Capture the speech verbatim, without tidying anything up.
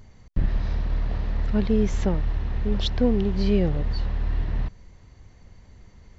алиса ну что мне делать